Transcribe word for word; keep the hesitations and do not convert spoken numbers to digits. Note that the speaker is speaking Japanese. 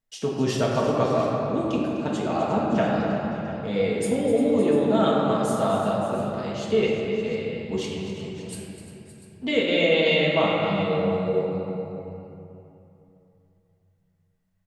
取得した株価が大きく価値が上がっちゃう、えー、そう思うような、まあ、スタートアップに対して、えー、ご資金を提供する。で、えー、まあ、あの